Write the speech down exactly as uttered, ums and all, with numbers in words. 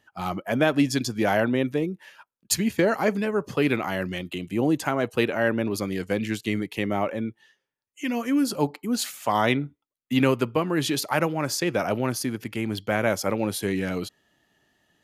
Um, and that leads into the Iron Man thing. To be fair, I've never played an Iron Man game. The only time I played Iron Man was on the Avengers game that came out. And, you know, it was okay. It was fine. You know, the bummer is just, I don't want to say that. I want to say that the game is badass. I don't want to say, yeah, it was